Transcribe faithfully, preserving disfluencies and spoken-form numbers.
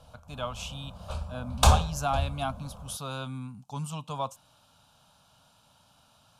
tak ty další mají zájem nějakým způsobem konzultovat.